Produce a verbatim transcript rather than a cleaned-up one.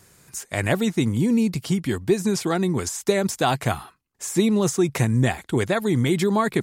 and everything you need to keep your business running with Stamps dot com. Seamlessly connect with every major market